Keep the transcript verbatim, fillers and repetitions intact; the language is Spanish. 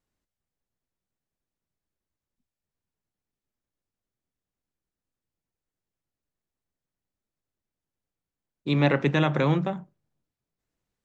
Y me repite la pregunta.